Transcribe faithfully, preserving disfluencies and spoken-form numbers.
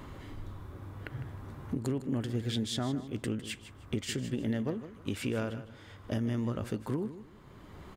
Group notification sound, it will it should be enabled if you are a member of a group.